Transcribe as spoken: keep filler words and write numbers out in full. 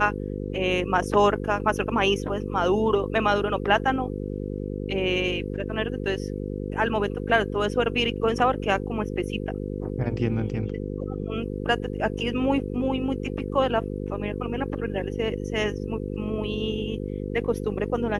eh, mazorca, mazorca maíz, pues maduro, me maduro no plátano, eh, plátano verde, entonces al momento, claro, todo eso hervir y con sabor queda como espesita. Entiendo, entiendo. Un plato, aquí es muy, muy, muy típico de la familia colombiana, por lo general se, se es muy, muy de costumbre cuando la